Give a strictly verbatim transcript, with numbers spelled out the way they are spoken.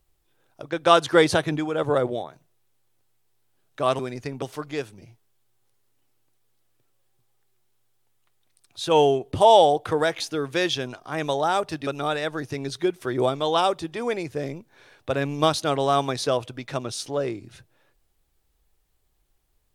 I've got God's grace. I can do whatever I want. God will do anything but forgive me. So Paul corrects their vision. I am allowed to do, but not everything is good for you. I'm allowed to do anything, but I must not allow myself to become a slave.